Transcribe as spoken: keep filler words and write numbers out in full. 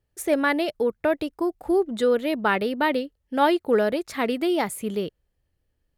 ସେମାନେ ଓଟଟିକୁ ଖୁବ୍ ଜୋର୍‌ରେ ବାଡ଼େଇ ବାଡ଼େଇ ନଈକୂଳରେ ଛାଡ଼ିଦେଇ ଆସିଲେ ।